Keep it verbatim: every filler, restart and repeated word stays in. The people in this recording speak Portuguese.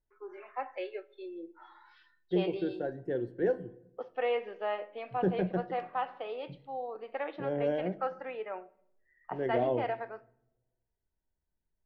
inclusive um passeio que... Quem mostrou a cidade inteira? Os presos? Os presos, é. Tem um passeio que você passeia, tipo, literalmente no é. trem que eles construíram. A Legal. cidade inteira foi construída.